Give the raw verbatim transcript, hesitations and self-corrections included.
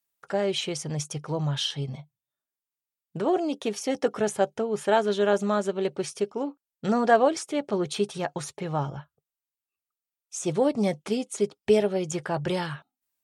опускающуюся на стекло машины. Дворники всю эту красоту сразу же размазывали по стеклу, но удовольствие получить я успевала. Сегодня тридцать первое декабря.